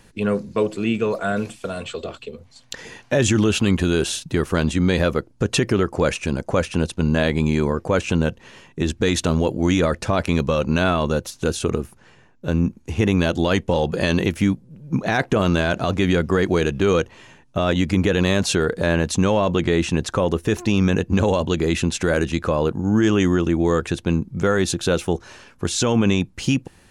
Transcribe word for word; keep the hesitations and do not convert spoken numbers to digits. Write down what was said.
you know, both legal and financial documents. As you're listening to this, dear friends, you may have a particular question, a question that's been nagging you, or a question that is based on what we are talking about now that's that's sort of uh, hitting that light bulb. And if you act on that, I'll give you a great way to do it. Uh, you can get an answer, and it's no obligation. It's called the fifteen-minute no-obligation strategy call. It really, really works. It's been very successful for so many people.